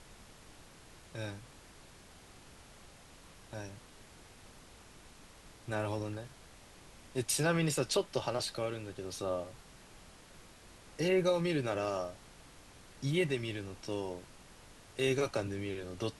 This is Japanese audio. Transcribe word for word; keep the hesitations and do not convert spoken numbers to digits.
うん。はい。なるほどね。え、ちなみにさ、ちょっと話変わるんだけどさ、映画を見るなら、家で見るのと映画館で見るのどっ